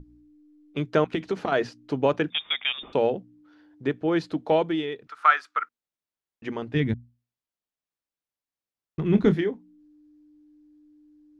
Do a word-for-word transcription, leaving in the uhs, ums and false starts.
Então, o que que tu faz? Tu bota ele no sol, depois tu cobre, tu faz de manteiga. Nunca viu?